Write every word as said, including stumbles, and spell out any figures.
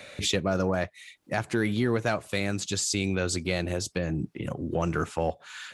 Shit, by the way, after a year without fans, just seeing those again has been, you know, wonderful.